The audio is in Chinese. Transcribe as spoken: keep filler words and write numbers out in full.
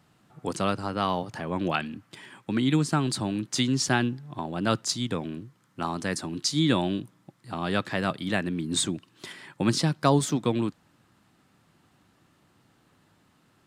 我找到他到台湾玩，我们一路上从金山、哦、玩到基隆，然后再从基隆，然后要开到宜兰的民宿。我们下高速公路。